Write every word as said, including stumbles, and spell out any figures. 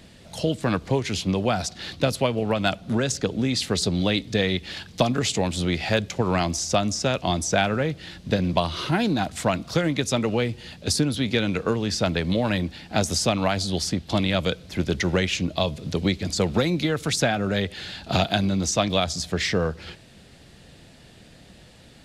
Cold front approaches from the west. That's why we'll run that risk at least for some late day thunderstorms as we head toward around sunset on Saturday. Then behind that front, clearing gets underway as soon as we get into early Sunday morning. As the sun rises, we'll see plenty of it through the duration of the weekend. So rain gear for Saturday uh, and then the sunglasses for sure.